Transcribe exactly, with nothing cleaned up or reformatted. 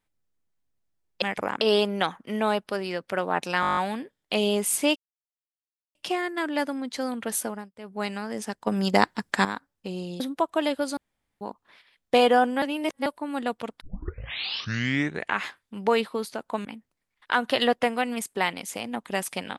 ¿verdad? Eh, no, no he podido probarla aún. Eh, sé que han hablado mucho de un restaurante bueno de esa comida acá. Eh, es un poco lejos donde vivo, pero no he tenido como la oportunidad. Ah, voy justo a comer. Aunque lo tengo en mis planes, ¿eh? No creas que no.